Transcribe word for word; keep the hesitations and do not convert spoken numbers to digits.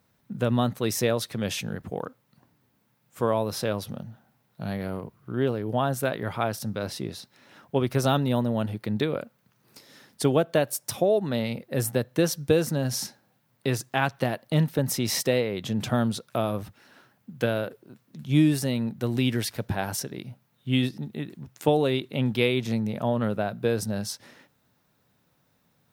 the monthly sales commission report for all the salesmen. And I go, really? Why is that your highest and best use? Well, because I'm the only one who can do it. So what that's told me is that this business is at that infancy stage in terms of the using the leader's capacity, use, fully engaging the owner of that business